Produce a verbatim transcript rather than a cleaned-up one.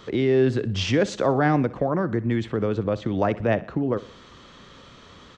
is just around the corner. Good news for those of us who like that cooler.